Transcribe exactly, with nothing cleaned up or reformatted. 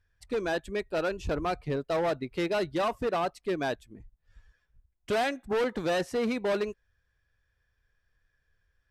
के मैच में करण शर्मा खेलता हुआ दिखेगा या फिर आज के मैच में ट्रेंट बोल्ट वैसे ही बॉलिंग